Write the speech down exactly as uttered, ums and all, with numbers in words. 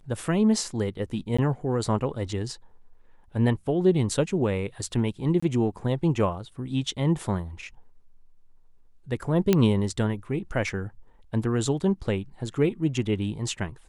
The frame is slit at the inner horizontal edges and then folded in such a way as to make individual clamping jaws for each end flange. The clamping in is done at great pressure, and the resultant plate has great rigidity and strength.